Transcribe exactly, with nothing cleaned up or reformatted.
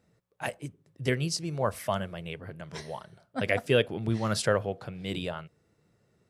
I, it, there needs to be more fun in my neighborhood, number one. Like, I feel like when we want to start a whole committee on